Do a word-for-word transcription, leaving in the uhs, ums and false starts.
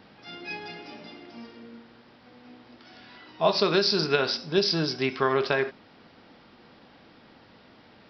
Also, this is the this is the prototype.